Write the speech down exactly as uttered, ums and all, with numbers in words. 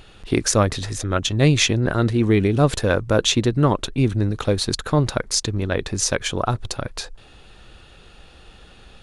He excited his imagination and he really loved her, but she did not, even in the closest contact, stimulate his sexual appetite.